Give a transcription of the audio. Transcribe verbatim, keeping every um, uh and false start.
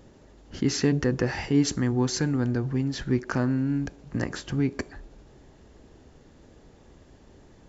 He said that the haze may worsen when the winds weaken next week.